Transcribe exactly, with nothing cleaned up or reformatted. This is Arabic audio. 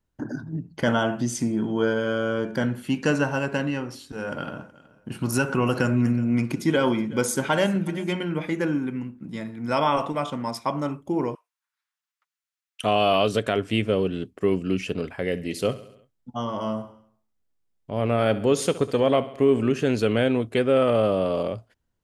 كان على البي سي، وكان في كذا حاجة تانية بس آه، مش متذكر ولا كان من من كتير قوي. بس حاليا الفيديو جيم الوحيدة اللي من يعني اللي بنلعبها على طول عشان مع أصحابنا الكورة. اه، قصدك على الفيفا والبرو ايفولوشن والحاجات دي صح؟ اه اه. انا بص كنت بلعب برو ايفولوشن زمان وكده.